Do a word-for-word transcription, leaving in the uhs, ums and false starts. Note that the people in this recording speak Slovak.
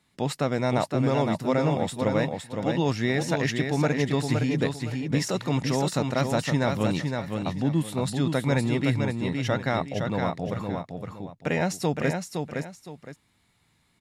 Postavená na umelo vytvorenom ostrove, podložie sa ešte pomerne dosť hýbe, výsledkom čoho sa trať začína vlniť a v budúcnosti takmer nevyhnutne čaká obnova povrchu. Pre jazdcov